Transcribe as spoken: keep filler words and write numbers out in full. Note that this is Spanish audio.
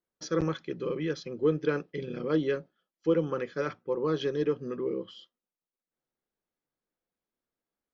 Las armas que todavía se encuentran en la bahía fueron manejadas por balleneros noruegos.